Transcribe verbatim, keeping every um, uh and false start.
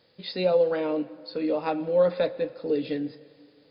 each sail around so you'll have more effective collisions